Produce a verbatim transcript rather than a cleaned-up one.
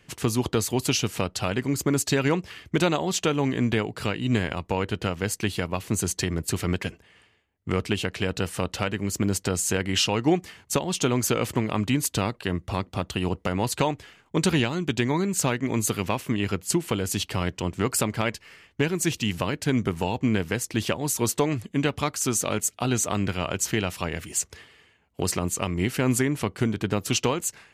versucht das russische Verteidigungsministerium mit einer Ausstellung in der Ukraine erbeuteter westlicher Waffensysteme zu vermitteln. Wörtlich erklärte Verteidigungsminister Sergei Shoigu zur Ausstellungseröffnung am Dienstag im Park Patriot bei Moskau: Unter realen Bedingungen zeigen unsere Waffen ihre Zuverlässigkeit und Wirksamkeit, während sich die weithin beworbene westliche Ausrüstung in der Praxis als alles andere als fehlerfrei erwies. Russlands Armeefernsehen verkündete dazu stolz: